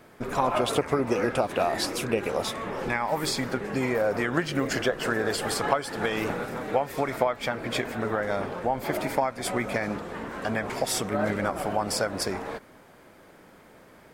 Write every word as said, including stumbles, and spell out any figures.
Comp just to prove that you're tough to us. It's ridiculous. Now, obviously, the the, uh, the original trajectory of this was supposed to be one forty-five championship for McGregor, one fifty-five this weekend, and then possibly moving up for one seventy.